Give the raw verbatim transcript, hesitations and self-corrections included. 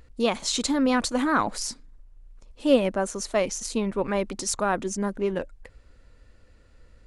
Yes, she turned me out of the house. Here Basil's face assumed what may be described as an ugly look.